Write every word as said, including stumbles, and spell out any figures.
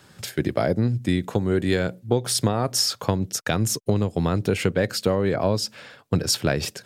für die beiden. Die Komödie Booksmart kommt ganz ohne romantische Backstory aus und ist vielleicht